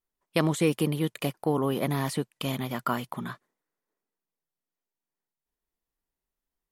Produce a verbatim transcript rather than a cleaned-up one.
ja musiikin jytke kuului enää sykkeenä ja kaikuna.